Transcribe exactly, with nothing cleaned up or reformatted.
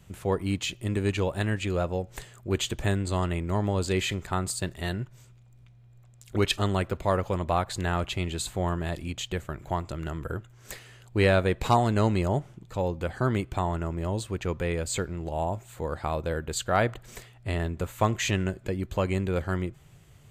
for each individual energy level, which depends on a normalization constant n, which, unlike the particle in a box, now changes form at each different quantum number. We have a polynomial called the Hermite polynomials, which obey a certain law for how they're described, and the function that you plug into the Hermite